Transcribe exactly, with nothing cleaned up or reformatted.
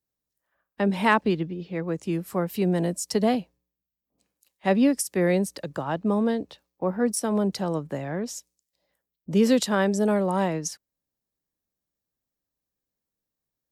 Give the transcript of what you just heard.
I'm happy to be here with you for a few minutes today. Have you experienced a God moment or heard someone tell of theirs? These are times in our lives